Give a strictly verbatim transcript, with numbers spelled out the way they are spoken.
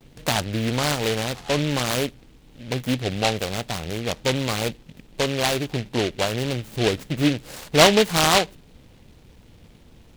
อากาศดีมากเลยนะต้นไม้เมื่อกี้ผมมองจากหน้าต่างนี้แบบต้นไม้ต้นไร่ที่คุณปลูกไว้นี่มันสวยจริงๆแล้วเมื่อเช้า